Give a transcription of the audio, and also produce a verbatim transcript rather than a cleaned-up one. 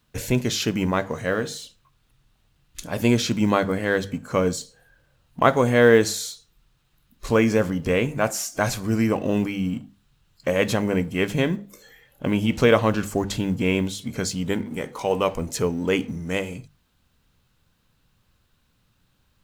I think it should be Michael Harris. I think it should be Michael Harris because Michael Harris plays every day. That's that's really the only edge I'm going to give him. I mean, he played one hundred fourteen games because he didn't get called up until late May.